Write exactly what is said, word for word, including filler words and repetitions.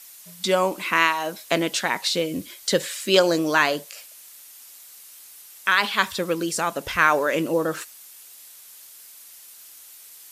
don't have an attraction to feeling like I have to release all the power in order